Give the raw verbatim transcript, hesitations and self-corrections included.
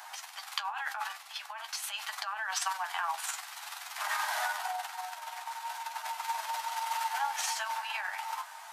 The daughter of it. He wanted to save the daughter of someone else. That was so weird.